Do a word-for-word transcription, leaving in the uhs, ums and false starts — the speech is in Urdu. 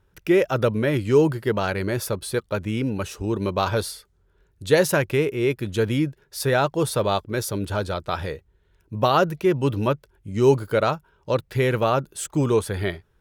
کے ادب میں یوگ کے بارے میں سب سے قدیم مشہور مباحث، جیسا کہ ایک جدید سیاق و سباق میں سمجھا جاتا ہے، بعد کے بدھ مت یوگکرا اور تھیرواد اسکولوں سے ہیں۔